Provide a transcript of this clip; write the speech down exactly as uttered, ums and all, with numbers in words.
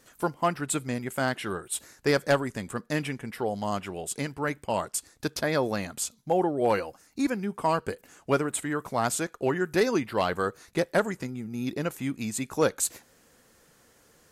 from hundreds of manufacturers. They have everything from engine control modules and brake parts to tail lamps, motor oil, even new carpet. Whether it's for your classic or your daily driver, get everything you need in a few easy clicks.